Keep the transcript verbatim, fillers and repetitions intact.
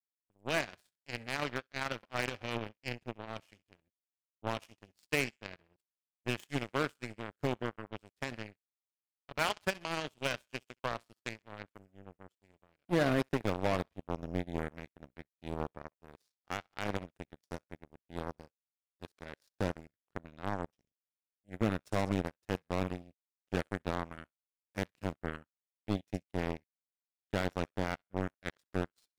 west, and now you're out of Idaho and into Washington, Washington State, that is. This university where Kohberger was attending, about ten miles west, just across the state line from the University of Idaho. Yeah, I think a lot of people in the media are making a big deal about this. I, I don't think it's that big of a deal that this guy studied criminology. You're going to tell me that Ted Bundy, Jeffrey Dahmer, Ed Kemper, B T K, guys like that weren't experts